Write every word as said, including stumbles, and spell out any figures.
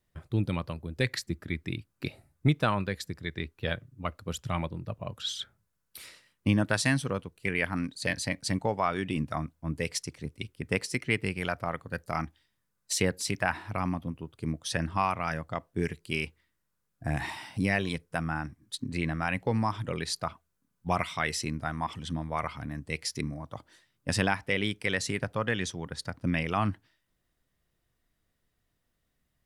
tuntematon kuin tekstikritiikki. Mitä on tekstikritiikkiä vaikkapa Raamatun tapauksessa? Niin no, tämä sensuroitu kirjahan, sen, sen, sen kovaa ydintä on, on tekstikritiikki. Tekstikritiikillä tarkoitetaan sitä Raamatun tutkimuksen haaraa, joka pyrkii jäljittämään siinä määrin kuin on mahdollista varhaisin tai mahdollisimman varhainen tekstimuoto. Ja se lähtee liikkeelle siitä todellisuudesta, että meillä on